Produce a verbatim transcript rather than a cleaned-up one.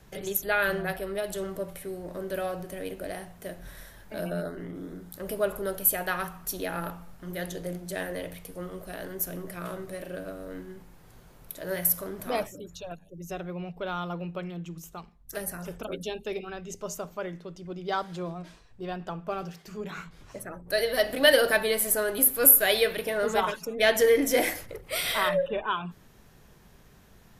per l'Islanda, che è un viaggio un po' più on the road, tra virgolette. Um, anche qualcuno che si adatti a un viaggio del genere, perché comunque, non so, in camper, um, cioè non è Beh, scontato. sì, certo, ti serve comunque la, la compagnia giusta. Se trovi Esatto. gente che non è disposta a fare il tuo tipo di viaggio, diventa un po' una tortura. Esatto, eh, prima devo capire se sono disposta io perché non ho mai fatto un Esatto, viaggio del genere. anche, anche.